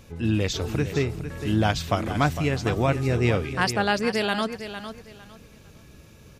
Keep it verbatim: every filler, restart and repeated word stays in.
Les ofrece las farmacias de guardia de hoy. Hasta las diez de la noche.